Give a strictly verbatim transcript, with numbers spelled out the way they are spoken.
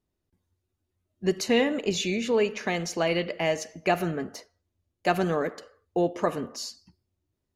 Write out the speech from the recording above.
The term is usually translated as government, governorate, or province.